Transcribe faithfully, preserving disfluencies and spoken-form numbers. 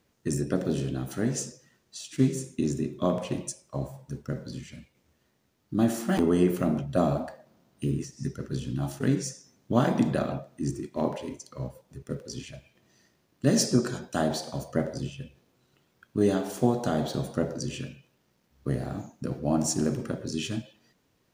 is the prepositional phrase. Street is the object of the preposition. My friend away from the dog is the prepositional phrase, while the dog is the object of the preposition. Let's look at types of preposition. We have four types of preposition. We have the one-syllable preposition,